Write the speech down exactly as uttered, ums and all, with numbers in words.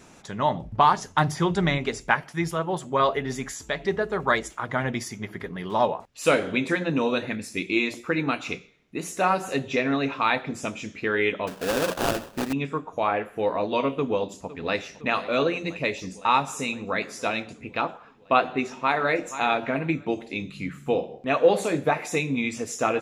to normal. But until demand gets back to these levels, well, it is expected that the rates are going to be significantly lower. So winter in the Northern Hemisphere is pretty much it. This starts a generally higher consumption period of Earth. Cooling is required for a lot of the world's population. Now, early indications are seeing rates starting to pick up, but these high rates are going to be booked in Q four. Now, also vaccine news has started